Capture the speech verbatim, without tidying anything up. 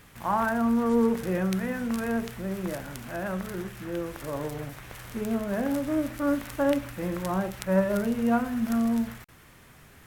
I'll move him in with me and ever she'll go. He'll never forsake me like Harry, I know.